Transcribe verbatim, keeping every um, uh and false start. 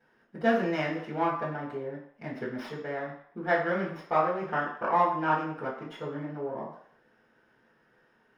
"It doesn't end if you want them, my dear," answered Mister Bear, who had room in his fatherly heart for all the naughty, neglected children in the world.